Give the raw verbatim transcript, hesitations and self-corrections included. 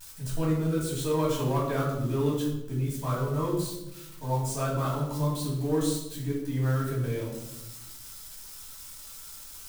In twenty minutes or so, I shall walk down to the village beneath my own oaks, alongside my own clumps of gorse, to get the American mail.